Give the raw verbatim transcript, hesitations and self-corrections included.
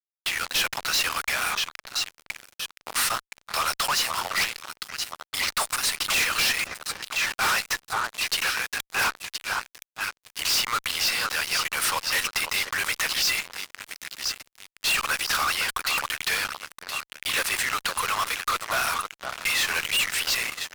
Déjà porta ses regards. Enfin, dans la troisième rangée, il trouva ce qu'il cherchait. Arrête, dit-il à Flood. Là. Ils s'immobilisèrent derrière une Ford L T D bleu métallisé. Sur la vitre arrière côté conducteur, il avait vu l'autocollant avec le code barre, et cela lui suffisait.